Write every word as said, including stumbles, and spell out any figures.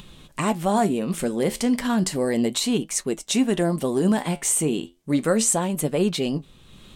Add volume for lift and contour in the cheeks with Juvederm Voluma X C. Reverse signs of aging